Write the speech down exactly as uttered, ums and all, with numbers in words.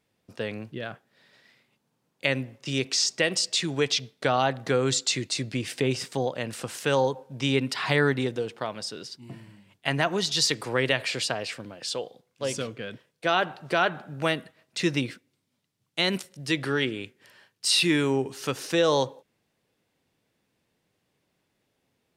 thing. Yeah. And the extent to which God goes to to be faithful and fulfill the entirety of those promises. Mm. And that was just a great exercise for my soul. Like, so good. God, God went to the nth degree to fulfill